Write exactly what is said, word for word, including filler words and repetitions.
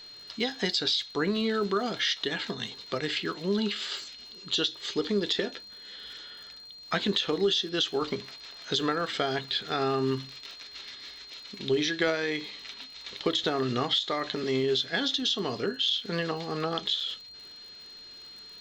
Yeah, it's a springier brush, definitely. But if you're only f just flipping the tip, I can totally see this working. As a matter of fact, um, Leisure Guy puts down enough stock in these, as do some others. And you know, I'm not